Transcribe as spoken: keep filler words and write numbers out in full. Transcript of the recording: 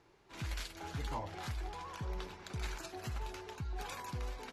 Gekauft.